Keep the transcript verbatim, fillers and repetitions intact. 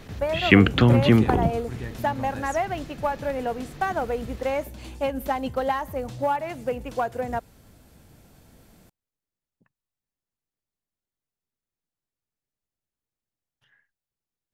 Pedro veintitrés para el San Bernabé, veinticuatro en el Obispado, veintitrés en San Nicolás, en Juárez, veinticuatro en